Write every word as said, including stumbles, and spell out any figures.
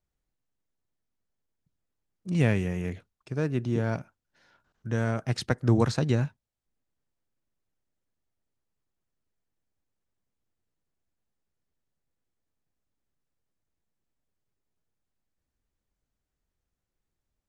Iya, iya, iya. Kita jadi ya udah expect the worst aja.